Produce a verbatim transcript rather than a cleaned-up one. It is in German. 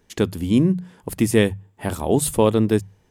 Stadt Wien auf diese herausfordernde